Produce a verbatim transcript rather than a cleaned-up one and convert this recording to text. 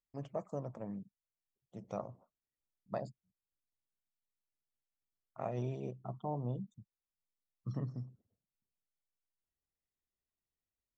muito bacana pra mim e tal. Mas aí, atualmente,